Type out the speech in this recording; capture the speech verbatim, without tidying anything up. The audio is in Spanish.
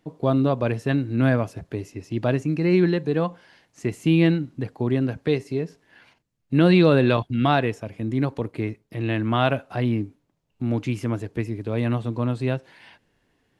cuando aparecen nuevas especies. Y parece increíble, pero se siguen descubriendo especies. No digo de los mares argentinos porque en el mar hay muchísimas especies que todavía no son conocidas,